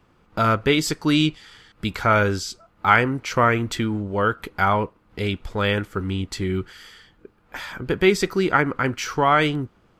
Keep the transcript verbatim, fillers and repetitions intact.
Uh, basically, because I'm trying to work out a plan for me to... But basically, I'm I'm trying